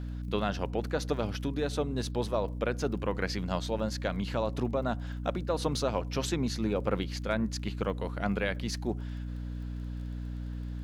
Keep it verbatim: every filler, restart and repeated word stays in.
Do nášho podcastového štúdia som dnes pozval predsedu Progresívneho Slovenska Michala Trubana a pýtal som sa ho, čo si myslí o prvých stranických krokoch Andreja Kisku.